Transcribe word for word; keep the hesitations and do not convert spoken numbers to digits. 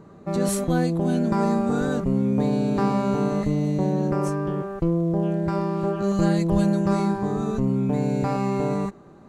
just like when we would meet, like when we would meet.